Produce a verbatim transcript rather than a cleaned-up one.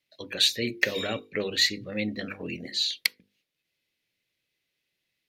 El castell caurà progressivament en ruïnes.